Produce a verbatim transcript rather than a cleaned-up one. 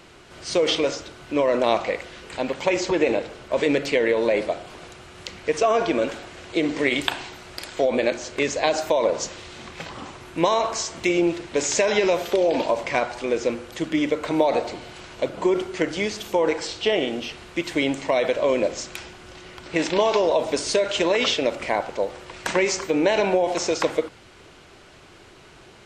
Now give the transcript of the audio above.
socialist nor anarchic, and the place within it of immaterial labour. Its argument, in brief, four minutes, is as follows. Marx deemed the cellular form of capitalism to be the commodity, a good produced for exchange between private owners. His model of the circulation of capital traced the metamorphosis of the